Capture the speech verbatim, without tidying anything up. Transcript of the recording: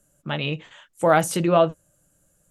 money for us to do all